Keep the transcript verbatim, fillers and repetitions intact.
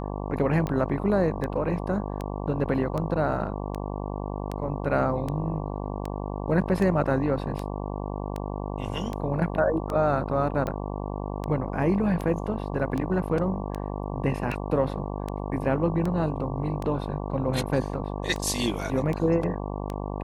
Porque, por ejemplo, la película de, de Thor esta, donde peleó contra, contra un, una especie de matadioses, Ujú. con una espada ahí toda, toda rara. Bueno, ahí los efectos de la película fueron desastrosos. Literal volvieron al dos mil doce con los efectos. Sí, Yo vale. me quedé,